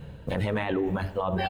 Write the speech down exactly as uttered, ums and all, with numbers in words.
งั้นให้แม่รู้ไหมรอบนี้